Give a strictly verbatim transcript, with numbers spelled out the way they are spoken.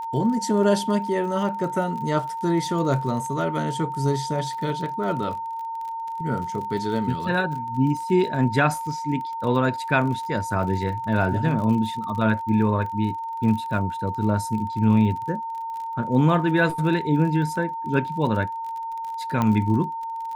Onun için uğraşmak yerine hakikaten yaptıkları işe odaklansalar bence çok güzel işler çıkaracaklar da. Bilmiyorum, çok beceremiyorlar. Mesela D C yani Justice League olarak çıkarmıştı ya sadece herhalde, Hı değil hı. mi? Onun dışında Adalet Birliği olarak bir film çıkarmıştı, hatırlarsın, iki bin on yedide. Hani onlar da biraz böyle Avengers'a rakip olarak çıkan bir grup.